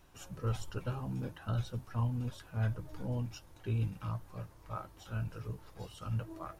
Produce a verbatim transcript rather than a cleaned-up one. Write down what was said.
Brustedom: It has a brownish head, bronze-green upper parts and rufous underparts.